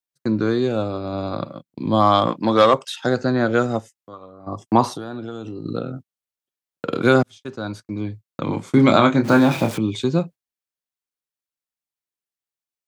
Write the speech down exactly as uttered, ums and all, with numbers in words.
إسكندرية ما ما جرّبتش حاجة تانية غيرها في في مصر يعني غير ال غيرها في الشتا يعني إسكندرية. طب وفي م أماكن تانية أحلى في الشتا؟